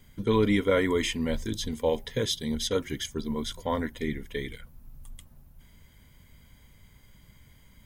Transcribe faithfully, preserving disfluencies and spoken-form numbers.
Ability evaluation methods involve testing of subjects for the most quantitative data.